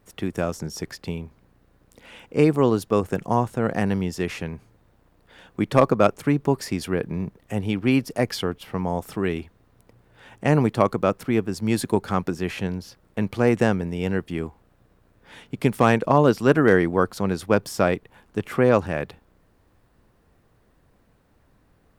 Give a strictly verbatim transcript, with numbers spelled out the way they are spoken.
two thousand sixteen. Averill is both an author and a musician. We talk about three books he's written, and he reads excerpts from all three. And we talk about three of his musical compositions and play them in the interview. You can find all his literary works on his website, The Trailhead.